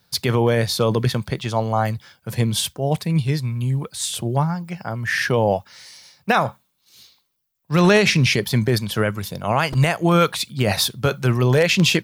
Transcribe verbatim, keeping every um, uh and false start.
giveaway, so there'll be some pictures online of him sporting his new swag, I'm sure. Now, relationships in business are everything, all right? Networks, yes, but the relationship